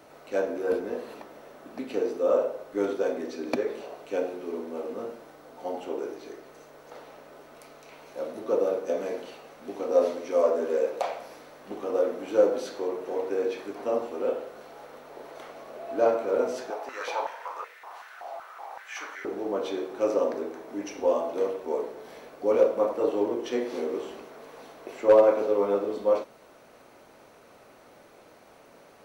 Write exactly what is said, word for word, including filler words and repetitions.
kendilerini bir kez daha gözden geçirecek, kendi durumlarını kontrol edecek. Yani bu kadar emek, bu kadar mücadele, bu kadar güzel bir skor ortaya çıktıktan sonra Lankaran sıkıntı yaşamadı. Şükür bu maçı kazandık. üç puan, dört gol. Gol atmakta zorluk çekmiyoruz. Şu ana kadar oynadığımız maç